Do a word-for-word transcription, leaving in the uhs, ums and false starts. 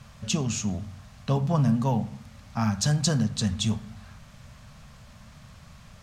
救赎都不能够啊真正的拯救。